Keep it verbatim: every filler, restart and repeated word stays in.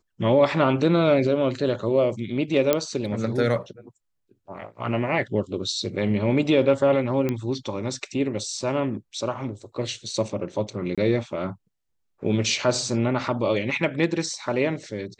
ما هو احنا عندنا زي ما قلت لك، هو ميديا ده بس اللي ما ولا انت ايه فيهوش. رأيك؟ انا معاك برضه، بس يعني هو ميديا ده فعلا هو اللي ما فيهوش ناس كتير، بس انا بصراحه ما بفكرش في السفر الفتره اللي جايه. ف ومش حاسس ان انا حابه قوي. يعني احنا بندرس حاليا في